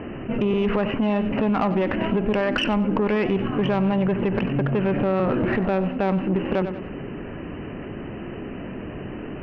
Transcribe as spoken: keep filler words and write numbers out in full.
I właśnie ten obiekt, dopiero jak szłam z góry i spojrzałam na niego z tej perspektywy, to chyba zdałam sobie sprawę,